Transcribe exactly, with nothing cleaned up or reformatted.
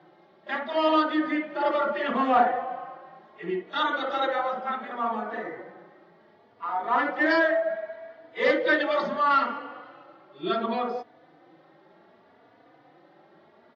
ટેકનોલોજીથી તરવરતી હોય એવી તરબતર વ્યવસ્થા કરવા માટે આ રાજ્ય એક જ વર્ષમાં લગભગ